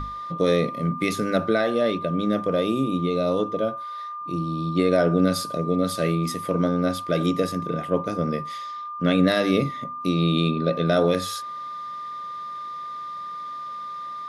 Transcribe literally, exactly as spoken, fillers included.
Puede, empieza en una playa y camina por ahí y llega a otra y llega a algunas, algunas ahí se forman unas playitas entre las rocas donde no hay nadie y la- el agua es